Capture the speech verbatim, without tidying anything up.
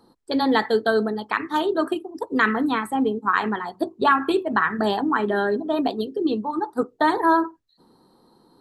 Cho nên là từ từ mình lại cảm thấy đôi khi không thích nằm ở nhà xem điện thoại, mà lại thích giao tiếp với bạn bè ở ngoài đời, nó đem lại những cái niềm vui nó thực tế hơn.